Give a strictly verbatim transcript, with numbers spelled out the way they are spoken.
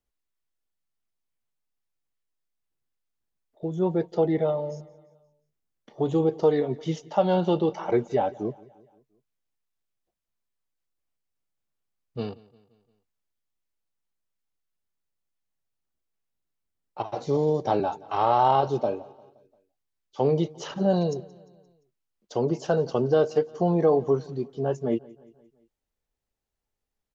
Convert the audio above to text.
보조 배터리랑, 보조 배터리랑 비슷하면서도 다르지, 아주. 음, 아주 달라. 아주 달라. 전기차는, 전기차는 전자 제품이라고 볼 수도 있긴 하지만,